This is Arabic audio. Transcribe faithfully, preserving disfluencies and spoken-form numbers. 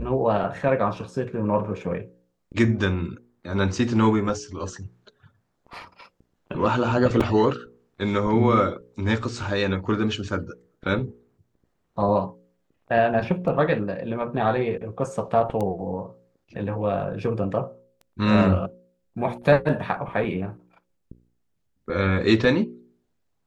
ان هو خارج عن شخصيه ليوناردو شويه. جدا. انا نسيت ان هو بيمثل اصلا. واحلى حاجه في الحوار ان هو ان هي قصه حقيقيه، انا كل ده مش مصدق، فاهم. اه، انا شفت الراجل اللي مبني عليه القصه بتاعته، اللي هو جوردن ده. امم. آه، محتل بحقه حقيقي يعني. آه ايه تاني؟